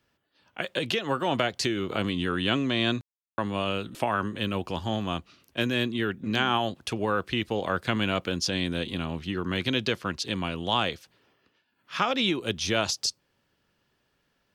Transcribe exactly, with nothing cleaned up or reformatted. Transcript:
I, again, we're going back to, I mean, you're a young man from a farm in Oklahoma, and then you're now to where people are coming up and saying that, you know, you're making a difference in my life. How do you adjust